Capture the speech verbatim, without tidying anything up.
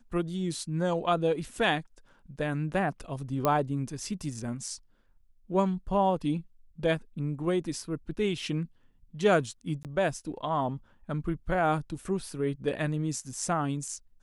produce no other effect than that of dividing the citizens. One party, that in greatest reputation, judged it best to arm and prepare to frustrate the enemy's designs,